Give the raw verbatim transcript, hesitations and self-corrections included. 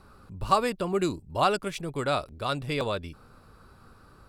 భావే తమ్ముడు బాలకృష్ణ కూడా గాంధేయవాది.